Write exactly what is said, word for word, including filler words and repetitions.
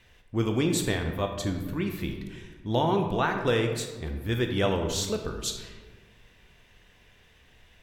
With a wingspan of up to three feet, long black legs, and vivid yellow slippers,